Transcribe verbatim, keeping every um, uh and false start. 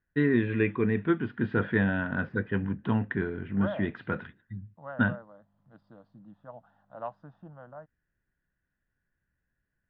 Et je les connais peu parce que ça fait un un sacré bout de temps que je me suis Ouais, expatrié. ouais, Ouais. ouais, ouais. Mais c'est assez différent. Alors ce film-là,